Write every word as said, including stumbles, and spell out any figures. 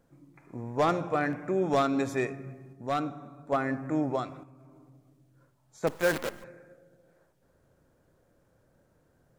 one point two one में से one point two one subtract कर